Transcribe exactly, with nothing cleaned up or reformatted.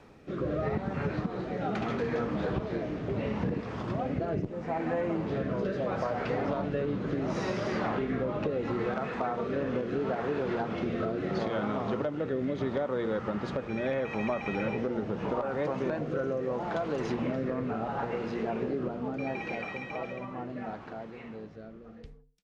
Dai, scusa a lei, non c'è qualcosa a lei, digo que si era parte del cigarrillo y antes. Sí, no. Yo por ejemplo que fumo cigarro digo, de pronto es para que uno deje de fumar, pero yo no fumo el efecto de la gente. Entre los locales y no digo nada, pero el cigarrillo igual manera que ha comprado un man en la calle donde se habla.